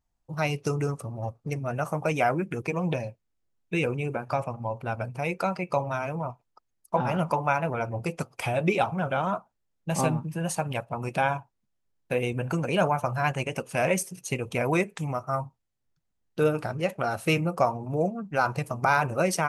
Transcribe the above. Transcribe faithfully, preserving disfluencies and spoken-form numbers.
hay tương đương phần một, nhưng mà nó không có giải quyết được cái vấn đề. Ví dụ như bạn coi phần một là bạn thấy có cái con ma đúng không? Không hẳn là À. con ma, nó gọi là một cái thực thể bí ẩn nào đó, nó xâm Ờ. nó xâm nhập vào người ta. Thì mình cứ nghĩ là qua phần hai thì cái thực thể đấy sẽ được giải quyết, nhưng mà không. Tôi cảm giác là phim nó còn muốn làm thêm phần ba nữa hay sao